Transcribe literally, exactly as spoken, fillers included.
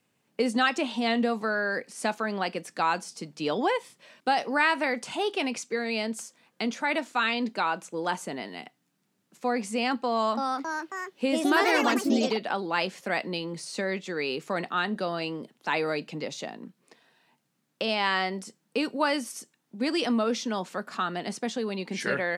is not to hand over suffering like it's God's to deal with, but rather take an experience and try to find God's lesson in it. For example, his, his mother, mother once needed a life-threatening surgery for an ongoing thyroid condition. And it was really emotional for Common, especially when you consider